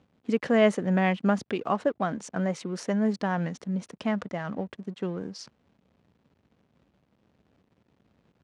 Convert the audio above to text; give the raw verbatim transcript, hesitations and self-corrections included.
He declares that the marriage must be off at once unless you will send those diamonds to Mister Camperdown or to the jewellers.